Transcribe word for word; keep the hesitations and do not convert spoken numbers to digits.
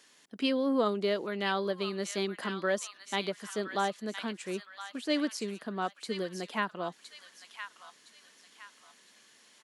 The people who owned it were now living the same cumbrous, magnificent life in the country, which they would soon come up to live in the capital.